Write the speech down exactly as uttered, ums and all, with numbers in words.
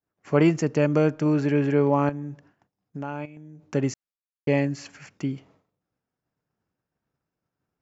fourteen September two zero zero one, nine thirty seconds fifty.